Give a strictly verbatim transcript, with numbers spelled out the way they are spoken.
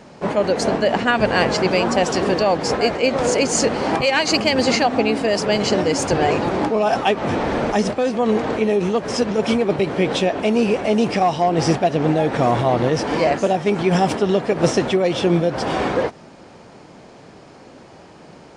Products that, that haven't actually been tested for dogs. It, it's, it's, it actually came as a shock when you first mentioned this to me. Well, I, I, I suppose one, you know, looks at looking at the big picture, any any car harness is better than no car harness. Yes. But I think you have to look at the situation that